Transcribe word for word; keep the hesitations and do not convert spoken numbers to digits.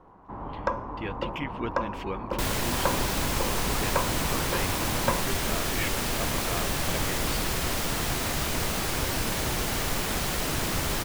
Die Artikel wurden in Form von Fußen oder in umfangreichen bibliografischen Apparaten ergänzt.